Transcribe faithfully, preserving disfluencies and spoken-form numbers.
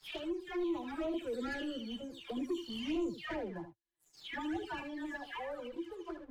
ക്ഷമിക്കാൻ നമ്മളോട് പെരുമാറിയ രീതി എനിക്ക് തീരെ ഇഷ്ടമില്ല. നമ്മൾ പറയുന്നത് ഓ ഒരിക്കൽ